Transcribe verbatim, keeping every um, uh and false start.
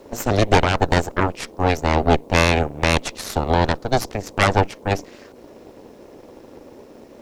essa liderada das altcoins, né? O Ethereum, Matic, Solana, todas as principais altcoins